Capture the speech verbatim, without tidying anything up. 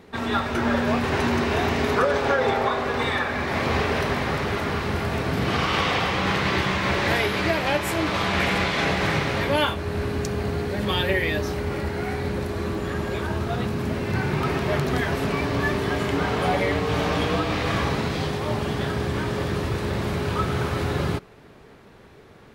First three, once again. Hey, you got Hudson? Come on. Come on, here he is. Right here.